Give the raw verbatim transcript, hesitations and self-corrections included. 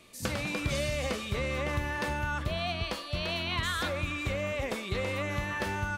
Say yeah, yeah.